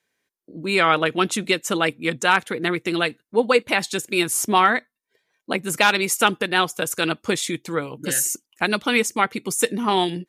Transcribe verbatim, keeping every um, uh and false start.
we are. Like, once you get to like your doctorate and everything, like we're way past just being smart. Like, there's got to be something else that's going to push you through. Because yeah. I know plenty of smart people sitting home